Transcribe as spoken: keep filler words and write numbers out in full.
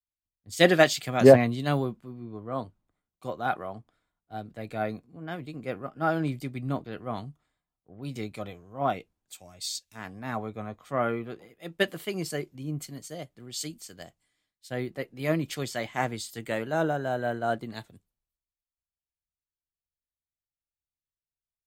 Instead of actually coming out yeah. saying, you know, we, we were wrong, got that wrong, um, they're going, well, no, we didn't get it wrong. Not only did we not get it wrong, we did got it right twice, and now we're going to crow. But the thing is, that the internet's there, the receipts are there. So they, the only choice they have is to go, la, la, la, la, la, didn't happen.